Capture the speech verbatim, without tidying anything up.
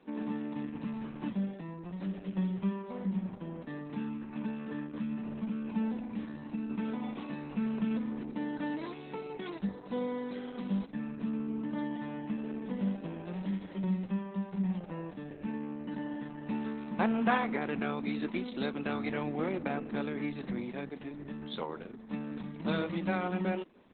And I got a dog, he's a peace-loving dog. You don't worry about color, he's a sweet hugger too, sort of. Love you, darling, but